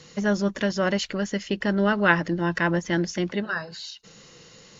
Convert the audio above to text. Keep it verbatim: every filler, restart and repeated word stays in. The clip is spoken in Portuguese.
Mas as outras horas que você fica no aguardo, então acaba sendo sempre mais.